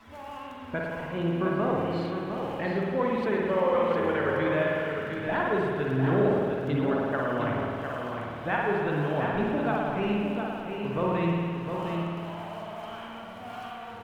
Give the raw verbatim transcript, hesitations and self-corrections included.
That's paying for votes. And before you say, oh, nobody would ever do that, that was the norm in North Carolina. That was the norm. People got paid for voting